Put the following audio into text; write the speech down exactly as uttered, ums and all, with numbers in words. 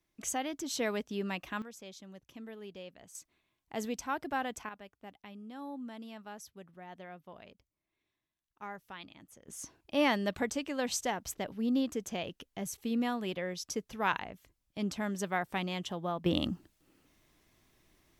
Excited to share with you my conversation with Kimberly Davis as we talk about a topic that I know many of us would rather avoid, our finances, and the particular steps that we need to take as female leaders to thrive in terms of our financial well-being.